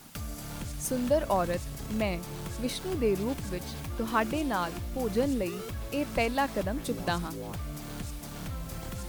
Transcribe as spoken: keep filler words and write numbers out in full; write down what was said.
ਸੁੰਦਰ ਔਰਤ, ਮੈਂ ਵਿਸ਼ਨੂੰ ਦੇ ਰੂਪ ਵਿੱਚ ਤੁਹਾਡੇ ਨਾਲ ਭੋਜਨ ਲਈ ਇਹ ਪਹਿਲਾ ਕਦਮ ਚੁੱਕਦਾ ਹਾਂ।